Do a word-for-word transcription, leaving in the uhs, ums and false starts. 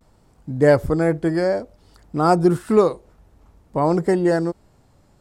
డెఫినెట్గా నా దృష్టిలో పవన్ కళ్యాణ్